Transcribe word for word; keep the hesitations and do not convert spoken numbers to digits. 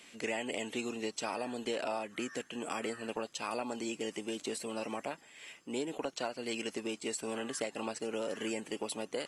Grand entry గురించి చాలా మంది డి థర్టీన్ ఆడియన్స్ అందరూ కూడా చాలా మంది ఈగలైతే వెయిట్ చేస్తూ ఉన్నారన్నమాట. నేను కూడా చాలా చాలా ఈగలైతే వెయిట్ చేస్తూ ఉన్నానండి శేఖర్ మాస్టర్ రీ ఎంట్రీ కోసం అయితే.